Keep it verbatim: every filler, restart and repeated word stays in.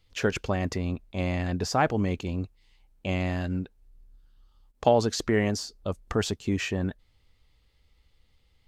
church planting and disciple making, and Paul's experience of persecution.